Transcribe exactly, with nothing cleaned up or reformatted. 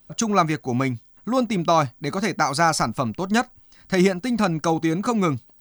tập trung làm việc của mình, luôn tìm tòi để có thể tạo ra sản phẩm tốt nhất, thể hiện tinh thần cầu tiến không ngừng,